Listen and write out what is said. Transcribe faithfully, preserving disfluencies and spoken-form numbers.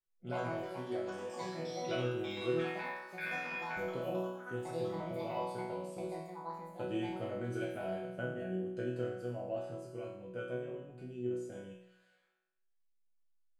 لا ما تحط يعني لا بننزل منطقة فيها ستة أربعة أو ستة بسات. فدي كنا بننزل إحنا فاهم يعني، والتاني كانوا بينزلوا مع بعض خمسة كل واحد في منطقة تانية واللي ممكن يجي بس يعني.